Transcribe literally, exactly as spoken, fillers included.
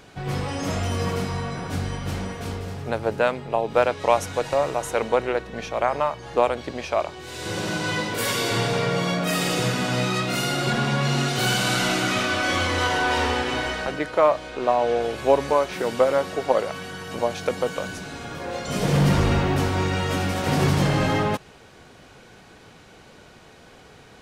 Ne vedem la o bere proaspătă, la sărbările Timișoreana, doar în Timișoara. Adică la o vorbă și o bere cu Horea. Vă aștept pe toți!